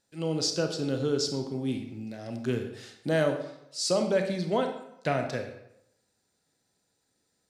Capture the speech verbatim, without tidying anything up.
on the steps in the hood smoking weed. Nah, I'm good. Now, some Beckys want Dante.